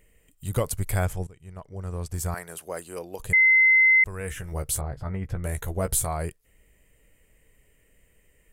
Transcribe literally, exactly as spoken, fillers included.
you got to be careful that you're not one of those designers where you're looking at inspiration websites. I need to make a website